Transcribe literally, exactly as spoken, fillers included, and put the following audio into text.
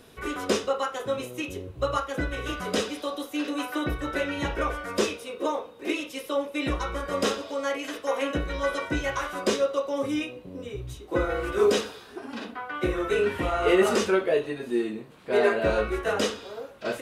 Babacas não me cite, babacas não me irrite. Estou tossindo insultos, desculpem minha bronquite. Bom, beat, sou um filho abandonado com o nariz escorrendo filosofia. Acho que eu tô com rinite. Quando eu vim falar, esse trocadilho dele, caralho.